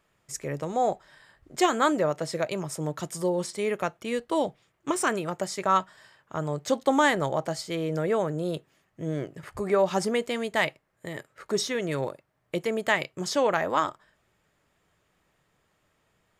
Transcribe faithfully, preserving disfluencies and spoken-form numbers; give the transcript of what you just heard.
ですけれども、じゃあなんで私が今その活動をしているかっていうと、まさに私があのちょっと前の私のように、うん、副業を始めてみたい、ね、副収入を得てみたい、まあ、将来は